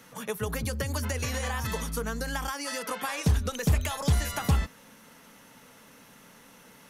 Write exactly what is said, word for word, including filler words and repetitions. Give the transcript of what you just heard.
El flow que yo tengo es de liderazgo, sonando en la radio de otro país donde este cabrón se está